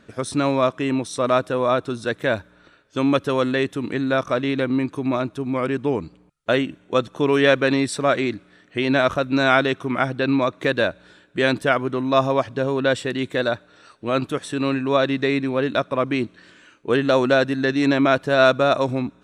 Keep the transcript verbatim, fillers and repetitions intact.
حسنا وأقيموا الصلاة وآتوا الزكاة ثم توليتم إلا قليلا منكم وأنتم معرضون. أي واذكروا يا بني إسرائيل حين أخذنا عليكم عهدا مؤكدا بأن تعبدوا الله وحده لا شريك له وأن تحسنوا للوالدين وللأقربين وللأولاد الذين مات آباؤهم